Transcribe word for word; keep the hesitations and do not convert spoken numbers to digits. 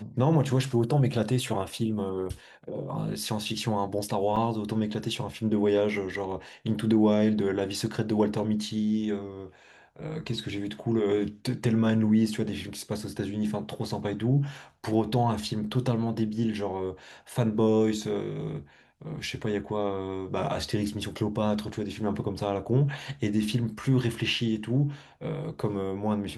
Non, moi, tu vois, je peux autant m'éclater sur un film euh, euh, un science-fiction, un bon Star Wars, autant m'éclater sur un film de voyage, euh, genre Into the Wild, euh, La vie secrète de Walter Mitty. euh, euh, qu'est-ce que j'ai vu de cool? euh, T- Thelma and Louise, tu vois, des films qui se passent aux États-Unis, enfin, trop sympa et tout. Pour autant, un film totalement débile, genre euh, Fanboys, euh, euh, je sais pas, il y a quoi, euh, bah, Astérix, Mission Cléopâtre, tu vois, des films un peu comme ça à la con, et des films plus réfléchis et tout, euh, comme euh, moi, un de mes